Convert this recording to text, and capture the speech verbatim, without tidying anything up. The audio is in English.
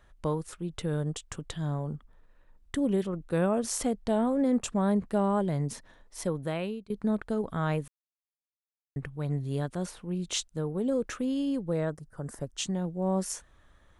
both returned to town. Two little girls sat down and twined garlands, so they did not go either. And when the others reached the willow tree where the confectioner was,